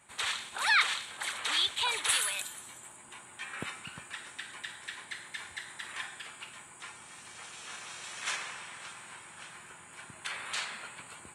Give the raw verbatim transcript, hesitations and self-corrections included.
We can do it.